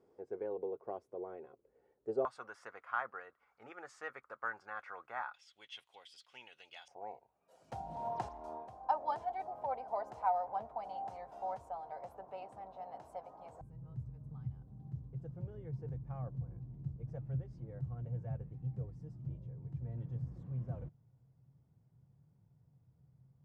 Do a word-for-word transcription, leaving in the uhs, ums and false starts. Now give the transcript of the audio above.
It's available across the lineup. There's also the Civic Hybrid, and even a Civic that burns natural gas, which of course is cleaner than gasoline. A one hundred forty horsepower, one point eight liter four-cylinder is the base engine that Civic uses in most of its lineup. It's a familiar Civic power plant, except for this year, Honda has added the Eco Assist feature, which manages to squeeze out a